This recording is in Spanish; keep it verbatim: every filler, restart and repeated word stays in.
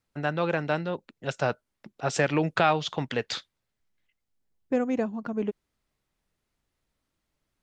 agrandando, agrandando hasta hacerlo un caos completo. Pero mira, Juan Camilo,